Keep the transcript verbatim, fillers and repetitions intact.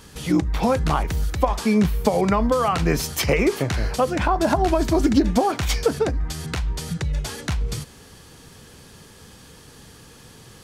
You put my fucking phone number on this tape? I was like, how the hell am I supposed to get booked?